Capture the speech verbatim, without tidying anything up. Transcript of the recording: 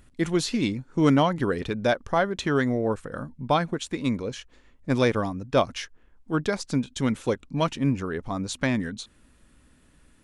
It was he who inaugurated that privateering warfare by which the English, and later on the Dutch, were destined to inflict much injury upon the Spaniards.